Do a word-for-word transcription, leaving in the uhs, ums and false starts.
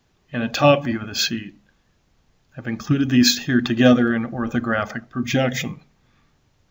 and a top view of the seat. I've included these here together in orthographic projection.